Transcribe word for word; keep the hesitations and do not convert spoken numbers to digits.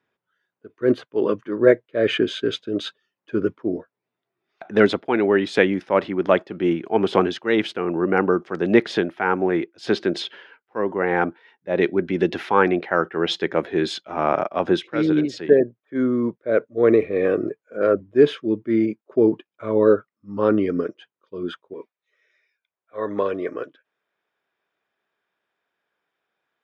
the principle of direct cash assistance to the poor. There's a point where you say you thought he would like to be almost on his gravestone remembered for the Nixon Family Assistance Program, that it would be the defining characteristic of his uh, of his presidency. He said to Pat Moynihan, uh, this will be, quote, our monument, close quote, our monument.